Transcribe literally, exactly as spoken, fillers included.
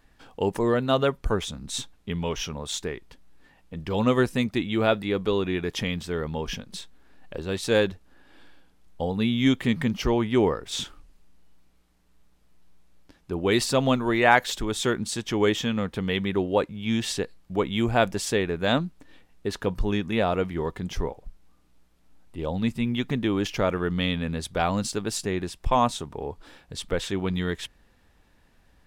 over another person's emotional state. And don't ever think that you have the ability to change their emotions. As I said, only you can control yours. The way someone reacts to a certain situation or to maybe to what you say, what you have to say to them is completely out of your control. The only thing you can do is try to remain in as balanced of a state as possible, especially when you're experiencing